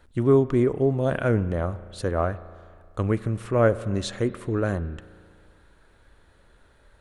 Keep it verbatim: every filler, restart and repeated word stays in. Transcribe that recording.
"You will be all my own now," said I, "and we can fly from this hateful land."